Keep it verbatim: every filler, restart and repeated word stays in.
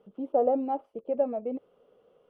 في سلام نفسي كده ما بين